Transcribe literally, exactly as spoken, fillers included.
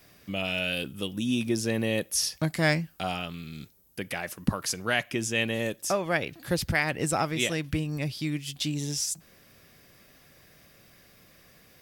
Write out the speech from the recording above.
Uh, the League is in it. Okay. Um, the guy from Parks and Rec is in it. Oh, right. Chris Pratt is obviously yeah. being a huge Jesus